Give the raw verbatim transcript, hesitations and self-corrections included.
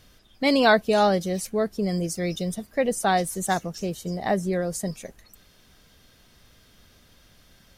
Many archaeologists working in these regions have criticized this application as Eurocentric.